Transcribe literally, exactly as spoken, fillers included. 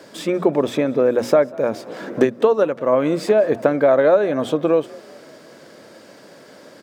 cinco por ciento de las actas de toda la provincia están cargadas y nosotros